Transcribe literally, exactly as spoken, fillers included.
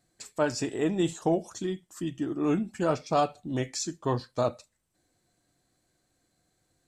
weil sie ähnlich hoch liegt wie die Olympiastadt Mexiko-Stadt.